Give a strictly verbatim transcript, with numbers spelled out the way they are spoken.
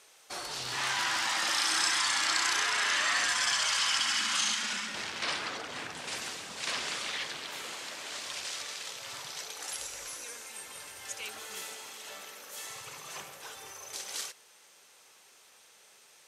Stay with me.